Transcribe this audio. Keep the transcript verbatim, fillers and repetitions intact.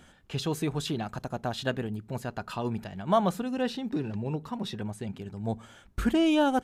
化粧水欲しいな、カタカタ調べる、日本製あったら買うみたいな、まあまあそれぐらいシンプルなものかもしれませんけれども、プレイヤーが